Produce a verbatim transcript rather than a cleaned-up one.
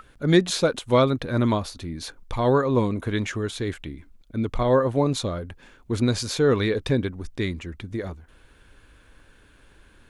Amid such violent animosities, power alone could ensure safety, and the power of one side was necessarily attended with danger to the other.